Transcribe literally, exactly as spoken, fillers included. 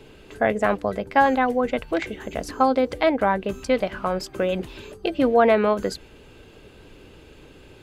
For example, the calendar widget, we should just hold it and drag it to the home screen. If you want to move this